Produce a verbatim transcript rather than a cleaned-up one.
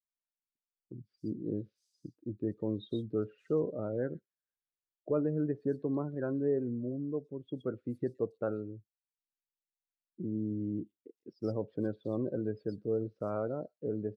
Sí, es, y te consulto yo, a ver, ¿cuál es el desierto más grande del mundo por superficie total? Y es- las opciones son el desierto del Sahara, el